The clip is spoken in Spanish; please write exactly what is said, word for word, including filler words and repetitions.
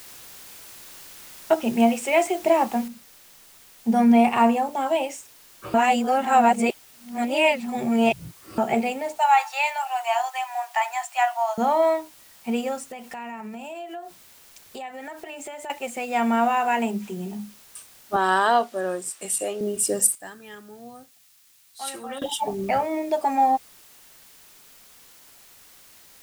Ok, mira, la historia se trata donde había una vez, hay dos ramas de Joniel, Joniel. El reino estaba lleno, rodeado de montañas de algodón, ríos de caramelo, y había una princesa que se llamaba Valentina. Wow, pero es- ese inicio está, mi amor. Oye, Chulo, pero es chulo. un mundo como